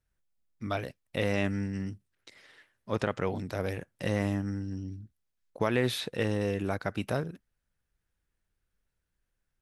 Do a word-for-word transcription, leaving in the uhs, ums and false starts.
Vale. em, otra pregunta, a ver. em, ¿cuál es eh, la capital